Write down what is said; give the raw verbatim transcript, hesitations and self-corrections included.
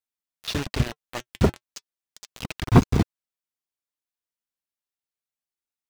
children